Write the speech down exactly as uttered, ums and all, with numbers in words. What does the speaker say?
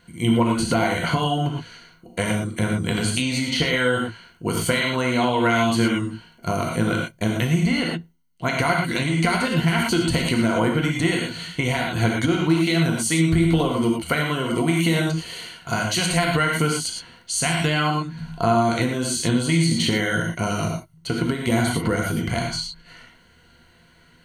He wanted to die at home and, and in his easy chair with family all around him. Uh, in a, and, and he did. Like God, God didn't have to take him that way, but he did. He had, had a good weekend, had seen people over the family over the weekend, uh, just had breakfast, sat down uh, in his in his easy chair, uh, took a big gasp of breath, and he passed.